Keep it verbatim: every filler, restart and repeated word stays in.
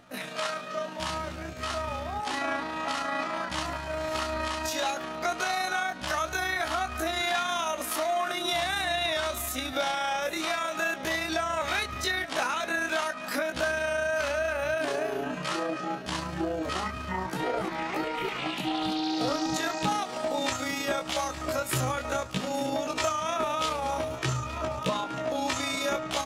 ਚੱਕਦੇ ਨਾ ਕਦੇ ਹਥਿਆਰ ਸੋਹਣੀਏ ਅਸੀਂ ਵੈਰੀਆਂ ਦੇ ਦਿਲਾਂ ਵਿੱਚ ਡਰ ਰੱਖਦੇ ਉਂਝ ਬਾਪੂ ਵੀ ਹੈ ਪੱਖ ਸਾਡਾ ਪੂਰਦਾ